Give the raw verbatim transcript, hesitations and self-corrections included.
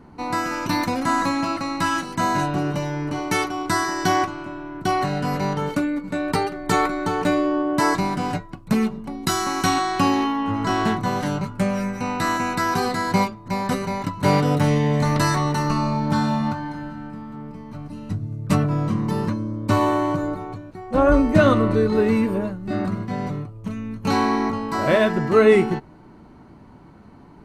I'm gonna be leaving at the break of